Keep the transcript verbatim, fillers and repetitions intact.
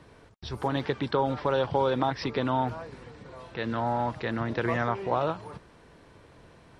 Se supone que pitó un fuera de juego de Maxi que no, que no, que no interviene en la jugada.